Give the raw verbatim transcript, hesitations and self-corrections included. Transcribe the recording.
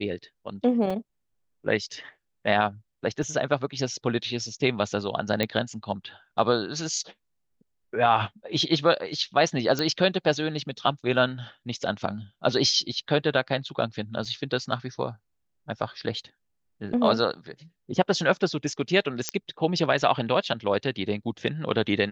wählt. Und Mhm. vielleicht, naja, vielleicht ist es einfach wirklich das politische System, was da so an seine Grenzen kommt. Aber es ist, ja, ich, ich, we- ich weiß nicht. Also ich könnte persönlich mit Trump-Wählern nichts anfangen. Also ich, ich könnte da keinen Zugang finden. Also ich finde das nach wie vor einfach schlecht. Mhm. Also ich habe das schon öfters so diskutiert und es gibt komischerweise auch in Deutschland Leute, die den gut finden oder die den